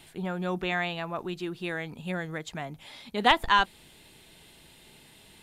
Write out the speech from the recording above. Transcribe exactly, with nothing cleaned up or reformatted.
you know, no bearing on what we do here in here in Richmond. You know, that's up.